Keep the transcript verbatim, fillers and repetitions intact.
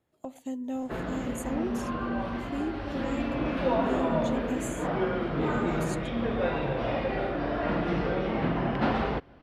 of the no-fly zones, three black G P S were lost.